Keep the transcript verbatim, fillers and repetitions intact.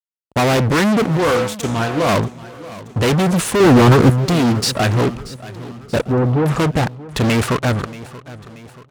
While I bring but words to my love, they be the forerunner of deeds, I hope, that will give her back to me forever.